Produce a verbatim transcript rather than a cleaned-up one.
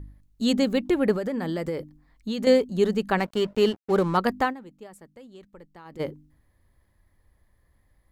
இது விட்டுவிடுவது நல்லது. இது இறுதி கணக்கீட்டில் ஒரு மகத்தான வித்தியாசத்தை ஏற்படுத்தாது.